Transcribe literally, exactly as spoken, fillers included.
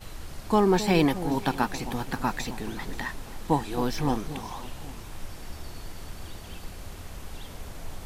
kolmas heinäkuuta kaksituhattakaksikymmentä. Pohjois-Lontoo.